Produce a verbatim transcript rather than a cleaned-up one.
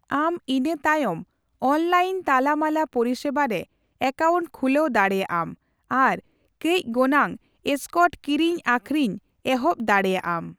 ᱟᱢ ᱤᱱᱟᱹ ᱛᱟᱭᱚᱢ ᱚᱱᱞᱟᱭᱤᱱ ᱛᱟᱞᱟᱢᱟᱞᱟ ᱯᱚᱨᱤᱥᱮᱵᱟ ᱨᱮ ᱮᱠᱟᱩᱱᱴ ᱠᱷᱩᱞᱟᱹᱣ ᱫᱟᱲᱮᱭᱟᱜ ᱟᱢ ᱟᱨ ᱠᱟᱹᱪ ᱜᱚᱱᱟᱝ ᱮᱥᱠᱚᱨᱴ ᱠᱤᱨᱤᱧ ᱟᱹᱠᱷᱨᱤᱧ ᱮᱦᱚᱵ ᱫᱟᱲᱮᱭᱟᱜ ᱟᱢ ᱾